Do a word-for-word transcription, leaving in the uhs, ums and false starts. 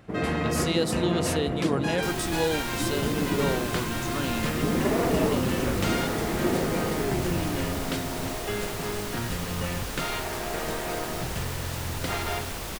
And C S Lewis said, "You are never too old to set a new goal or to dream."